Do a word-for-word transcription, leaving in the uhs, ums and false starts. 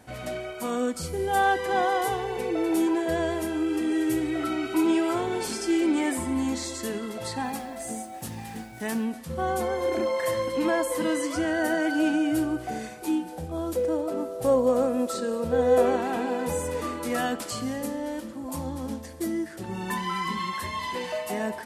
Choć lata minęły, miłości nie zniszczył czas. Ten park nas rozdzielił i oto połączył nas. Jak ciepło twych rąk, jak